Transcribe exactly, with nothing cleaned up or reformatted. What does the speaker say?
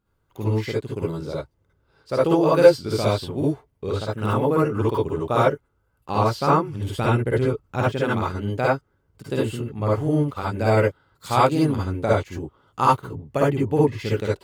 کُنوُہ شیٚتھ تہٕ کُنوَنزاہ ستووُہ اگست زٕ ساس وُہ ٲس اکھ نامور لُکہٕ گلوکار آسام ہندوستان پٮ۪ٹھٕ ارچنا مہانتا تہٕ تٔمۍ سُنٛد مرحوٗم خانٛدار کھاگیٚن مہانتا چھُ اکھ بڑِ بوٚڑ شرکت